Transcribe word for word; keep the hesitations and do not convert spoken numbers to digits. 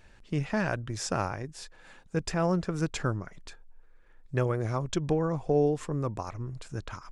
He had, besides, the talent of the termite, knowing how to bore a hole from the bottom to the top.